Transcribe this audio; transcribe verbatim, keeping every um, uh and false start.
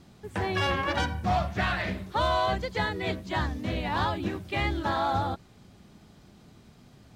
Oh, Johnny! Oh, Johnny, Johnny, how you can love.